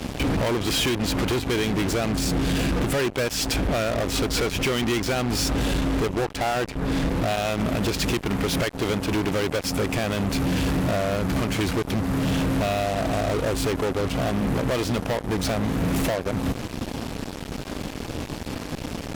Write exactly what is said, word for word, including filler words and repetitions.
all of the students participating in the exams the very best uh, of success during the exams. They've worked hard, um, and just to keep it in perspective and to do the very best they can, and uh, the country is with them uh, as they go about um, what is an important exam for them.